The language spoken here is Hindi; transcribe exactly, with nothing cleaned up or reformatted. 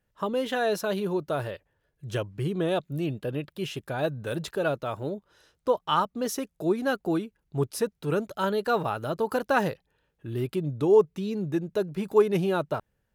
हमेशा ऐसा ही होता है, जब भी मैं अपनी इंटरनेट की शिकायत दर्ज कराता हूँ, तो आप में से कोई न कोई मुझसे तुरंत आने का वादा तो करता है, लेकिन दो तीन दिन तक भी कोई नहीं आता।